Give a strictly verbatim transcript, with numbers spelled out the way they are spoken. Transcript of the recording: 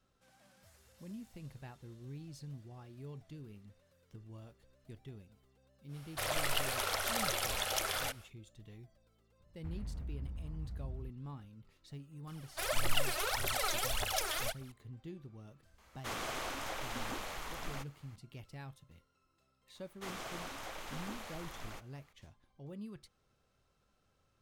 When you think about the reason why you're doing the work you're doing, and indeed what you choose to do, there needs to be an end goal in mind so you understand how you can do the work based on what you're looking to get out of it. So for instance, when you go to a lecture or when you attend